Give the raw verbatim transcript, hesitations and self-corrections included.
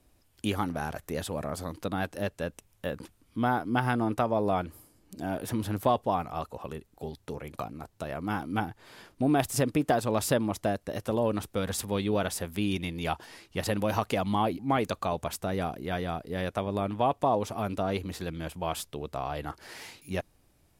ihan väärä tie suoraan sanottuna. Et, et, et, et, mä, mähän on tavallaan äh, semmoisen vapaan alkoholikulttuurin kannattaja. Mä, mä, mun mielestä sen pitäisi olla semmoista, että, että lounaspöydässä voi juoda sen viinin ja, ja sen voi hakea ma- maitokaupasta ja, ja, ja, ja, ja tavallaan vapaus antaa ihmisille myös vastuuta aina. Ja